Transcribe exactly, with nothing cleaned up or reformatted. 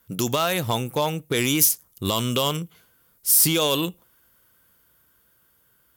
Dubai, Hong Kong, Paris, London, Seoul,